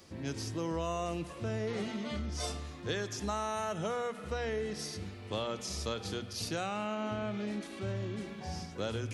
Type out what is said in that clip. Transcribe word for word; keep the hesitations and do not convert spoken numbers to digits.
It's the wrong face, it's not her face, but such a charming face that it's